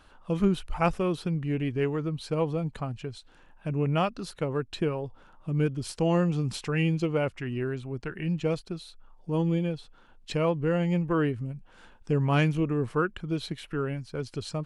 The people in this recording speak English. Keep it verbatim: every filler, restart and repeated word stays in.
of whose pathos and beauty they were themselves unconscious, and would not discover till, amid the storms and strains of after years, with their injustice, loneliness, childbearing, and bereavement, their minds would revert to this experience as to something